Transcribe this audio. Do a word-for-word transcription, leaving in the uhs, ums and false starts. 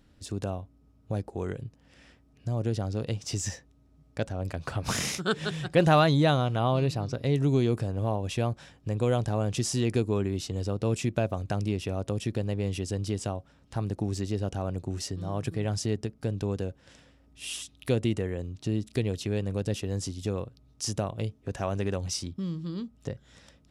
接触到外国人，然后我就想说，哎、欸，其实跟台湾赶快嘛，跟台湾一样啊。然后我就想说，哎、欸，如果有可能的话，我希望能够让台湾人去世界各国旅行的时候，都去拜访当地的学校，都去跟那边的学生介绍他们的故事，介绍台湾的故事，然后就可以让世界的更多的各地的人，就是更有机会能够在学生时期就知道，哎、欸，有台湾这个东西。嗯哼，对。